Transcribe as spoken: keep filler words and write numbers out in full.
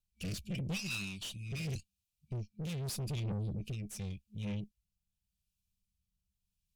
That's pretty bad, actually. Give us some time to we can't see, right?